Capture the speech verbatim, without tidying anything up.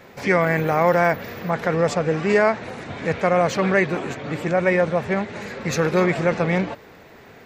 En las horas más calurosas del día, estar a la sombra y vigilar la hidratación y sobre todo vigilar también